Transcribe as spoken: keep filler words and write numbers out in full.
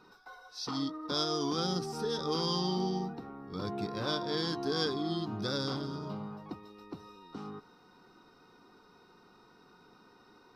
幸せを分け合えたいんだ。